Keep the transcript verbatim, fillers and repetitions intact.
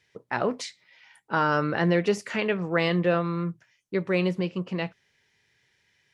out. Um, and they're just kind of random. Your brain is making connections